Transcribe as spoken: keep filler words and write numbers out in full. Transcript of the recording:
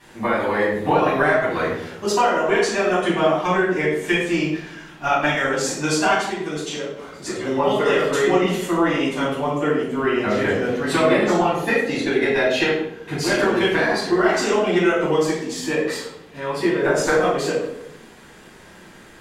By the way, boiling rapidly. Let's fire it up. We actually have it up to about one hundred fifty uh, megahertz. The stock speed for this chip is twenty-three times one thirty-three. Okay. So getting to one fifty is going to get that chip considerably faster. We're actually only getting it up to one sixty-six. And let's see if that's probably set.